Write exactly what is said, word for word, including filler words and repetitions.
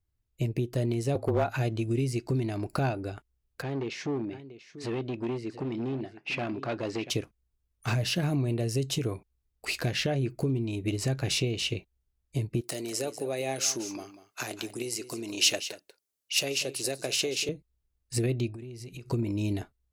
empeta neeza kuba aha degrees ikumi na mukaaga kandi eshuume zibe degrees ikumi niina shaaha mukaaga z'ekiro. Aha shaaha mwenda z'ekiro kuhika shaaha ikumi n'ibiri z'akasheeshe empeta neeza kuba yaashuuma aha degrees ikumi n'ishatu, shaaha ishatu z'akasheeshe zibe degrees ikumi niina.